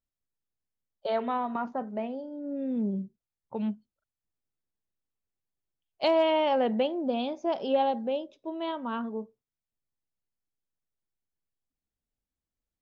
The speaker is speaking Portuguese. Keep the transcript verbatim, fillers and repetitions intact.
É uma massa bem. Como... É, ela é bem densa e ela é bem, tipo, meio amargo.